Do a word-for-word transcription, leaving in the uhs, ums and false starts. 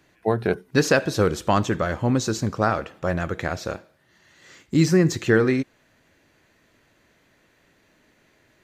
Worked it. This episode is sponsored by Home Assistant Cloud by Nabokasa. Easily and securely